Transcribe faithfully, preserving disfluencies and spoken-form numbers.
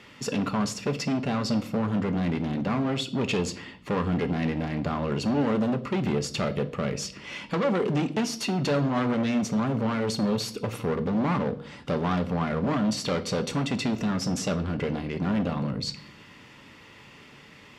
and cost fifteen thousand four hundred ninety-nine dollars, which is four hundred ninety-nine dollars more than the previous target price. However, the S two Del Mar remains LiveWire's most affordable model. The LiveWire one starts at twenty-two thousand seven hundred ninety-nine dollars.